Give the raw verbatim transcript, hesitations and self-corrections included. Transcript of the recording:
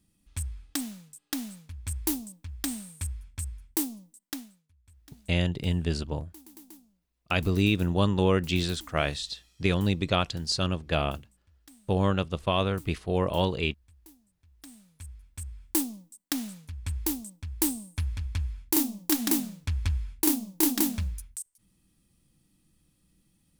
and invisible. I believe in one Lord Jesus Christ, the only begotten Son of God, born of the Father before all ages,